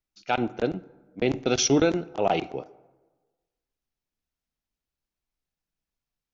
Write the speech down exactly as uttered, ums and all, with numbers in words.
Canten mentre suren a l'aigua.